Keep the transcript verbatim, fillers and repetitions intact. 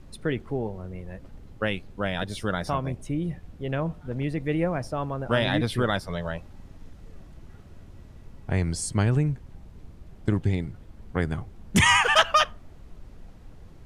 It's pretty cool. I mean, it, Ray, Ray, I just realized Tommy something. Tommy T, you know, the music video. I saw him on the. Ray, on the I just realized something, Ray. I am smiling through pain right now.